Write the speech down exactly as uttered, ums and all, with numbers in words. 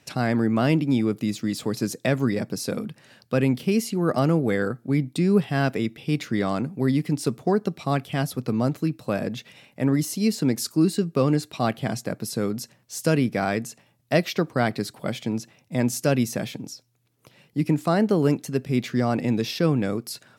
time reminding you of these resources every episode, but in case you were unaware, we do have a Patreon where you can support the podcast with a monthly pledge and receive some exclusive bonus podcast episodes, study guides, extra practice questions, and study sessions. You can find the link to the Patreon in the show notes,